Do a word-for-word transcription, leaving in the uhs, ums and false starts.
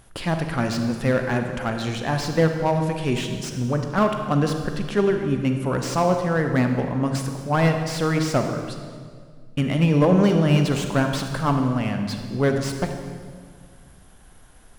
catechizing the fair advertisers as to their qualifications, and went out on this particular evening for a solitary ramble amongst the quiet Surrey suburbs, in any lonely lanes or scraps of common land, where the spec